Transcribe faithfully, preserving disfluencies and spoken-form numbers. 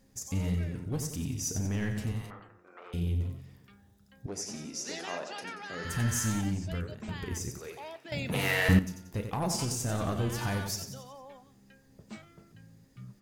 in whiskeys, American-made whiskeys. They call it or Tennessee bourbon, basically. And they also sell other types